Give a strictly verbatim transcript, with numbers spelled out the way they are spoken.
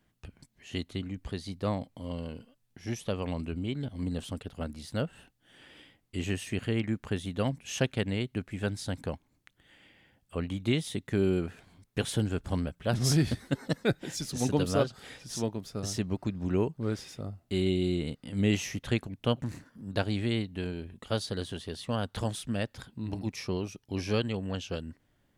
j'ai été élu président euh, juste avant l'an deux mille, en mille neuf cent quatre-vingt-dix-neuf, et je suis réélu président chaque année depuis vingt-cinq ans. Alors, l'idée, c'est que personne ne veut prendre ma place. Oui. c'est, souvent c'est, comme ça. c'est souvent comme ça. C'est beaucoup de boulot. Ouais, c'est ça. Et, mais je suis très content d'arriver, de, grâce à l'association, à transmettre mmh. beaucoup de choses aux jeunes et aux moins jeunes.